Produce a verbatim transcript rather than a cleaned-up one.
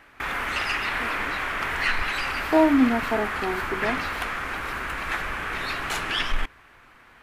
Все у меня хорошо, у тебя?